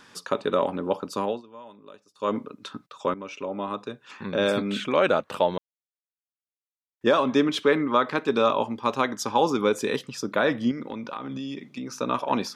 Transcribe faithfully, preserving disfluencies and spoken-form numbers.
dass Katja da auch eine Woche zu Hause war und ein leichtes Träum- Träumer-Schlauma hatte. Ähm, Schleudertrauma. Ja, und dementsprechend war Katja da auch ein paar Tage zu Hause, weil es ihr echt nicht so geil ging und Amelie ging es danach auch nicht so